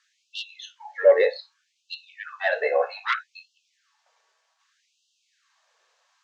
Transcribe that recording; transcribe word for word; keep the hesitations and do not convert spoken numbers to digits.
y sus flores y su verde oliva y